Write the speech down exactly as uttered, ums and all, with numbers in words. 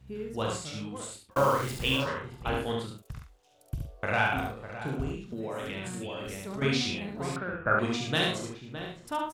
was to spur his patron, Alfonso Ferrara, to wage war against the Thracians, by which he meant